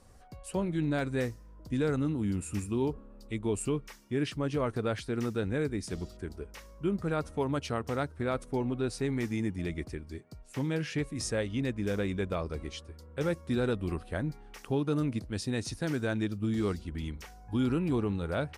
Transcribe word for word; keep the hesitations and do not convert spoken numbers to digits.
Son günlerde Dilara'nın uyumsuzluğu, egosu, yarışmacı arkadaşlarını da neredeyse bıktırdı. Dün platforma çarparak platformu da sevmediğini dile getirdi. Somer Şef ise yine Dilara ile dalga geçti. Evet, Dilara dururken Tolga'nın gitmesine sitem edenleri duyuyor gibiyim. Buyurun yorumlara,